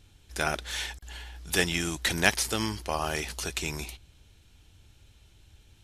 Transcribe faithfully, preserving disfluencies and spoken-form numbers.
that. Then you connect them by clicking